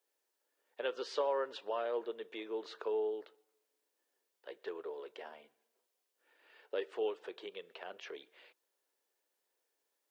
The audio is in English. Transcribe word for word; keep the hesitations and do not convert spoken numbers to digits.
And if the sirens wailed and the bugles called, they'd do it all again. They fought for king and country,